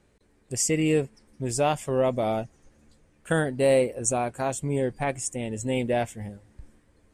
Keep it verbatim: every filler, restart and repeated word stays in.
The city of Muzaffarabad, current-day Azad Kashmir, Pakistan, is named after him.